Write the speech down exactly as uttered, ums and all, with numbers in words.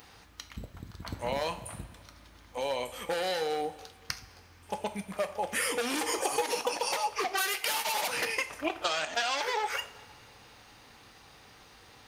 Oh. Oh. Oh. Oh no. Oh. Where'd it go? What the hell?